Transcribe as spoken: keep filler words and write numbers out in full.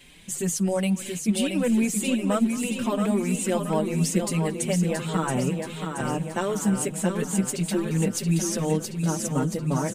This morning, Eugene, when we see monthly condo resale volume sitting at ten-year high, uh, one thousand six hundred sixty-two units we sold last month in March.